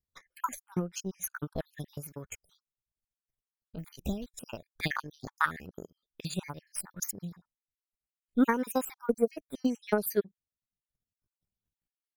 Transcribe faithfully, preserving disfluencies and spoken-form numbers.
Ručne skomportované zvučky. Vítajte, dámy a páni, žiaľ sa usmiel. Máme za sebou dve týždne, sú